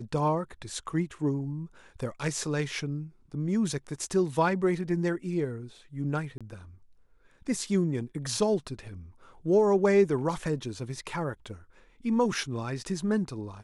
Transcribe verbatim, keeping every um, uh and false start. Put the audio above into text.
The dark, discreet room, their isolation, the music that still vibrated in their ears, united them. This union exalted him, wore away the rough edges of his character, emotionalized his mental life.